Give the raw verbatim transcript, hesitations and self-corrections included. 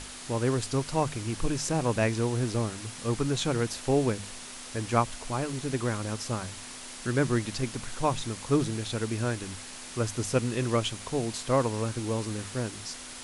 While they were still talking, he put his saddlebags over his arm, opened the shutter its full width, and dropped quietly to the ground outside, remembering to take the precaution of closing the shutter behind him, lest the sudden inrush of cold startle the Leffingwells and their friends.